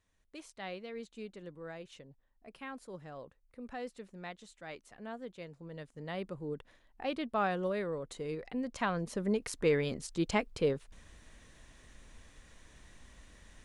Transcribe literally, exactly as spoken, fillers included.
This day there is due deliberation, a council held, composed of the magistrates and other gentlemen of the neighbourhood, aided by a lawyer or two and the talents of an experienced detective.